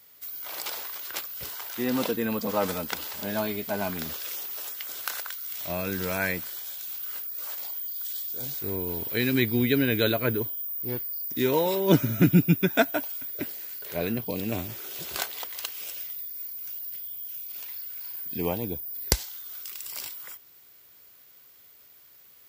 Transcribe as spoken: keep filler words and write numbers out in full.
Tingnan mo ito, tingnan mo itong camera ito. Ay nakikita namin. Alright. So, ayun na may guyam na naglalakad oh. Yep. Yun. Kala niya kung ano na ha. Liwanag ah.